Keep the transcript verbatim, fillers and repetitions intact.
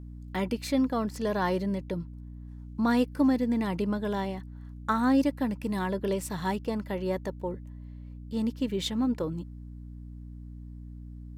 Addiction councillor ആയിരുന്നിട്ടും മയക്കുമരുന്നിന് അടിമകളായ ആയിരക്കണക്കിന് ആളുകളെ സഹായിക്കാൻ കഴിയാത്തപ്പോൾ എനിക്ക് വിഷമം തോന്നി.